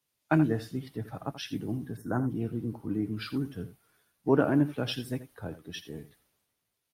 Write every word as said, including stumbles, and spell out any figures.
Anlässlich der Verabschiedung des langjährigen Kollegen Schulte wurde eine Flasche Sekt kaltgestellt.